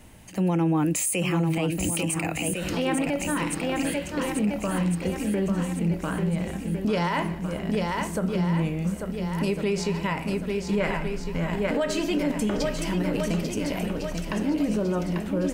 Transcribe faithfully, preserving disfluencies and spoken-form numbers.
the one-on-one to see how they think it's going. Are you having a good time? Are you having a good time? It's been fun. It's really been fun, yeah. Yeah? Yeah? Something new. New Police U K. New Police U K. Yeah. What do you think of DJing? Tell me what you think of DJing. I think it's a lovely process.